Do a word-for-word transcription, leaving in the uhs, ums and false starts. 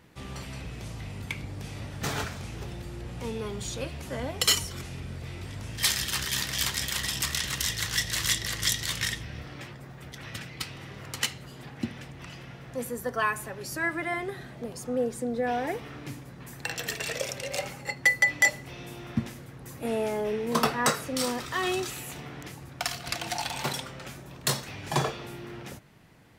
And then shake this. This is the glass that we serve it in. Nice mason jar. And we'll add some more ice.